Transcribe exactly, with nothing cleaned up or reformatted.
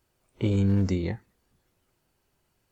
India